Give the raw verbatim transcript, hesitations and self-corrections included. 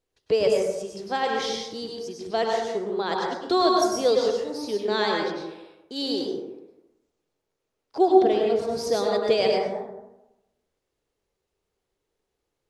peças e de vários tipos e de vários formatos, e todos eles funcionais e cumprem uma função na Terra,